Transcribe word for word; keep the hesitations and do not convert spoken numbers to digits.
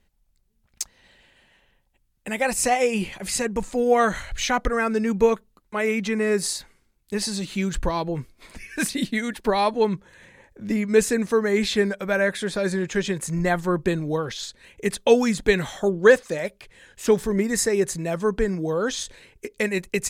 And I got to say, I've said before, I'm shopping around the new book. My agent is, this is a huge problem. This is a huge problem. The misinformation about exercise and nutrition, it's never been worse. It's always been horrific. So for me to say it's never been worse, and it, it's